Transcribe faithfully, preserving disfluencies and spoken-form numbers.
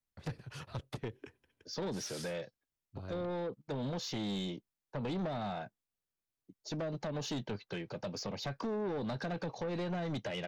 みたいなあって。そうですよね。はい、でももし、多分今、一番楽しい時というか、多分そのひゃくをなかなか超えれないみたいな